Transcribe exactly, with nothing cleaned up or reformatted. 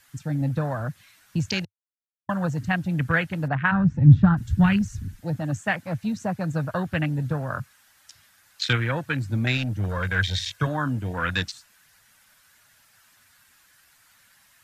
answering the door. He stated someone was attempting to break into the house and shot twice within a sec, a few seconds of opening the door. So he opens the main door. There's a storm door that's